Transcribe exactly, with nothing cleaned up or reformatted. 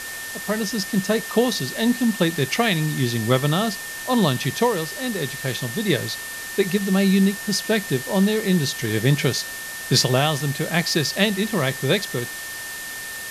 Apprentices can take courses and complete their training using webinars, online tutorials and educational videos that give them a unique perspective on their industry of interest. This allows them to access and interact with experts